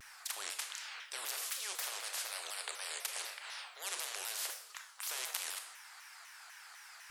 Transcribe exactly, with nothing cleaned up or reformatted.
tweet. There was a few comments that I wanted to make, and one of them was, thank you.